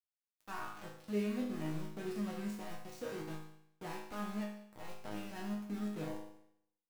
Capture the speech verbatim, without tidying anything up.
fra at klemme den anden, for ligesom at vise, at jeg er interesseret i dig. Jeg er ikke bare mere, jeg er ikke bare en eller anden pude derovre.